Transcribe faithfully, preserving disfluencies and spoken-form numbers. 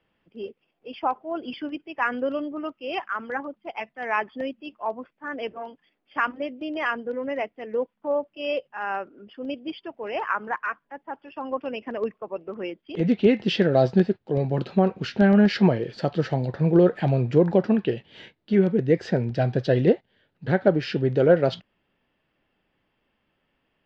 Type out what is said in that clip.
এই সকল ইস্যুভিত্তিক আন্দোলনগুলোকে আমরা হচ্ছে একটা রাজনৈতিক অবস্থান এবং সামনের দিনে আন্দোলনের একটা লক্ষ্যকে সুনির্দিষ্ট করে আমরা আটটা ছাত্র সংগঠন এখানে ঐক্যবদ্ধ হয়েছি। এদিকে দেশের রাজনৈতিক ক্রমবর্ধমান উষ্ণায়নের সময়ে ছাত্র সংগঠনগুলোর এমন জোট গঠনকে কিভাবে দেখছেন জানতে চাইলে ঢাকা বিশ্ববিদ্যালয়ের রাষ্ট্র